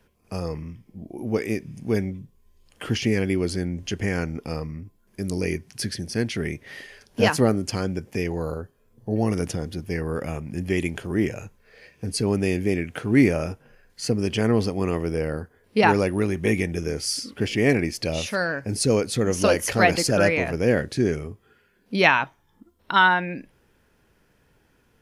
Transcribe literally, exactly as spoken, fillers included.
um, it, when Christianity was in Japan um, in the late sixteenth century, that's yeah. around the time that they were, or one of the times that they were um, invading Korea. And so when they invaded Korea, some of the generals that went over there yeah. were like really big into this Christianity stuff. Sure. And so it sort of so like kind of set Korea. up over there too. Yeah. Um,